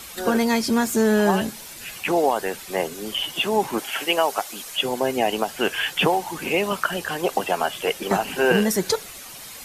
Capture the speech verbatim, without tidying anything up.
ろしくお願いします。はい、今日はですね、西調布釣ヶ丘一丁目にあります調布平和会館にお邪魔しています。ごめんなさい、ちょっと